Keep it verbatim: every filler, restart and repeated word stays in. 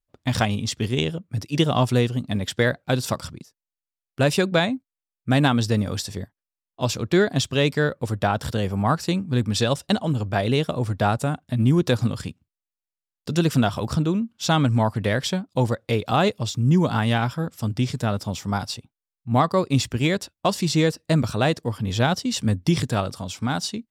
en ga je inspireren met iedere aflevering een expert uit het vakgebied. Blijf je ook bij? Mijn naam is Danny Oosterveer. Als auteur en spreker over datagedreven marketing wil ik mezelf en anderen bijleren over data en nieuwe technologie. Dat wil ik vandaag ook gaan doen, samen met Marco Derksen, over A I als nieuwe aanjager van digitale transformatie. Marco inspireert, adviseert en begeleidt organisaties met digitale transformatie